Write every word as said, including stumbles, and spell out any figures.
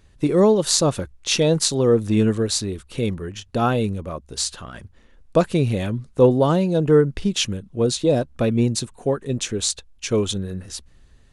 The Earl of Suffolk, Chancellor of the University of Cambridge, dying about this time, Buckingham, though lying under impeachment, was yet, by means of court interest, chosen in his